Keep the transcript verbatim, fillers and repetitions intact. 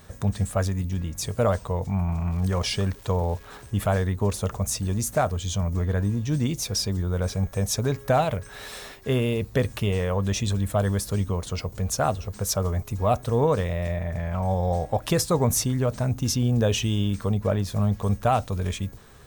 appunto in fase di giudizio, però ecco mh, io ho scelto di fare ricorso al Consiglio di Stato, ci sono due gradi di giudizio a seguito della sentenza del T A R. E perché ho deciso di fare questo ricorso? Ci ho pensato, ci ho pensato ventiquattro ore, ho, ho chiesto consiglio a tanti sindaci con i quali sono in contatto delle città